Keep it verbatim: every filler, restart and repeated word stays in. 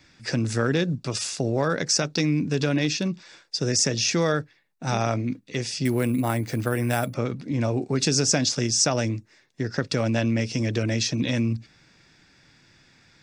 converted before accepting the donation. So they said, sure, um, if you wouldn't mind converting that, but, you know, which is essentially selling your crypto and then making a donation in